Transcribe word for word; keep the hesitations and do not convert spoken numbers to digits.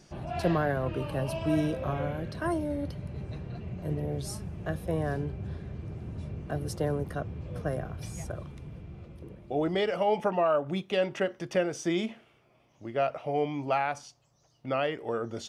tomorrow because we are tired. And there's a fan of the Stanley Cup playoffs, so. Well, we made it home from our weekend trip to Tennessee. We got home last night or this